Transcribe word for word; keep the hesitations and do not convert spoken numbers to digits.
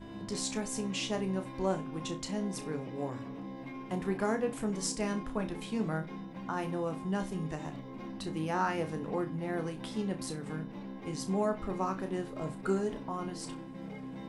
a distressing shedding of blood which attends real war, and regarded from the standpoint of humor, I know of nothing that, to the eye of an ordinarily keen observer, is more provocative of good, honest